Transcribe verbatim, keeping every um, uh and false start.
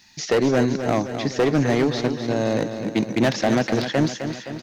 تقريبا اه تقريبا هيوصل آه، بينافس على المركز الخامس